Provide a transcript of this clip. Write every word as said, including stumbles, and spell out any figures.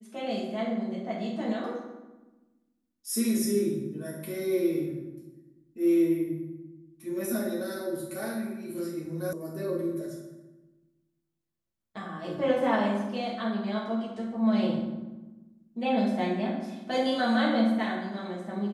Es que le diste algún detallito, ¿no? Sí, sí, mira que eh, fuimos también a buscar y, y conseguimos unas más de bonitas. Ay, pero sabes que a mí me da un poquito como de, de nostalgia. Pues mi mamá no está, mi mamá está muy